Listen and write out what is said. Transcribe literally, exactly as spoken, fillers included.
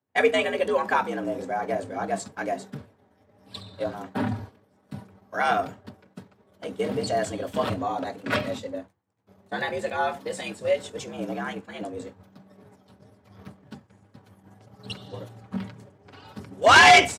Everything a nigga do, I'm copying them niggas, bro. I guess, bro. I guess, I guess. Hell no. Bro. Hey, get a bitch ass nigga the fucking ball back and get that shit back. Turn that music off. This ain't Twitch. What you mean, nigga? I ain't playing no music. What?